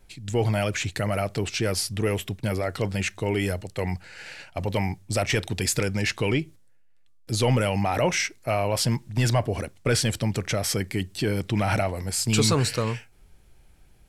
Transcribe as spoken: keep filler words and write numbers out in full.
dvoch najlepších kamarátov z čias druhého stupňa základnej školy a potom, a potom začiatku tej strednej školy. Zomrel Maroš a vlastne dnes má pohreb. Presne v tomto čase, keď tu nahrávame s ním. Čo sa mu stalo?